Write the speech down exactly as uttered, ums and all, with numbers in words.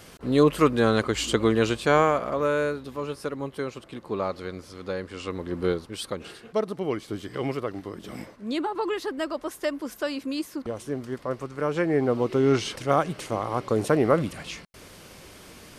Nie utrudnia jakoś szczególnie życia, ale dworzec remontują już od kilku lat, więc wydaje mi się, że mogliby już skończyć. Bardzo powoli się to dzieje, może tak bym powiedział. Nie ma w ogóle żadnego postępu, stoi w miejscu. Ja jestem, wie pan, pod wrażeniem, no bo to już trwa i trwa, a końca nie ma widać.